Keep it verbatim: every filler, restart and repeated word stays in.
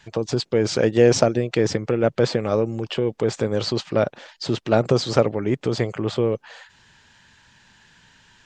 Entonces, pues ella es alguien que siempre le ha apasionado mucho, pues tener sus, fla- sus plantas, sus arbolitos, incluso